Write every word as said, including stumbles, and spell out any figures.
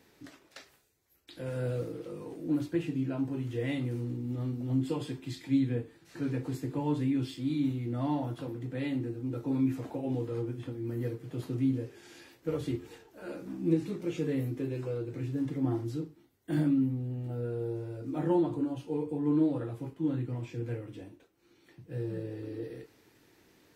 uh, una specie di lampo di genio, non, non so se chi scrive crede a queste cose, io sì, no, insomma dipende da come mi fa comodo, diciamo, in maniera piuttosto vile, però sì. Uh, nel tour precedente, del, del precedente romanzo, um, uh, a Roma conosco, ho, ho l'onore, la fortuna di conoscere Dario Argento. Eh,